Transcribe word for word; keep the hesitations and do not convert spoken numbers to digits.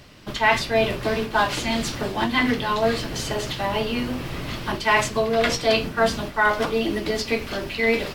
A tax rate of thirty-five cents per one hundred dollars of assessed value on taxable real estate and personal property in the district for a period of